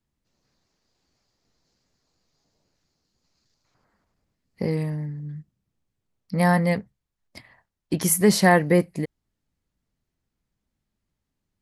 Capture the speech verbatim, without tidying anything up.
Ee, Yani ikisi de şerbetli.